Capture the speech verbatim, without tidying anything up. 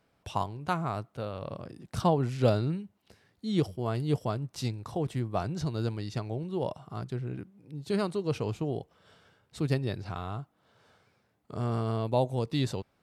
庞大的靠人一环一环紧扣去完成的这么一项工作啊，就是你就像做个手术，术前检查，呃，包括递手